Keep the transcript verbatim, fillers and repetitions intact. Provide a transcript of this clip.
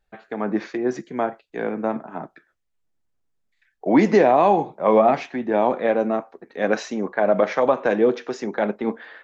que é uma defesa e que marque que é andar rápido. O ideal, eu acho que o ideal era, na, era assim, o cara baixar o batalhão, tipo assim, o cara tem o,